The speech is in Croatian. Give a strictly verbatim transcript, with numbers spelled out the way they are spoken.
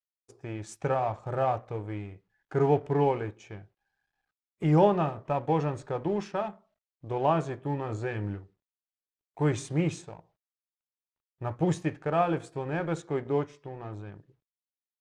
strah, ratovi, krvoproljeće. I ona, ta božanska duša, dolazi tu na zemlju. Koji smisao? Napustiti kraljevstvo nebesko i doći tu na zemlju.